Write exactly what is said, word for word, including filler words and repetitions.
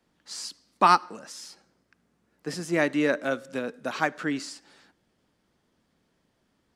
spotless. This is the idea of the, the high priest